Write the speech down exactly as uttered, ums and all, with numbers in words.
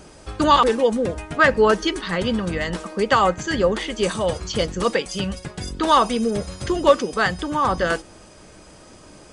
冬奥会落幕，外国金牌运动员回到自由世界后谴责北京。冬奥闭幕，中国主办冬奥的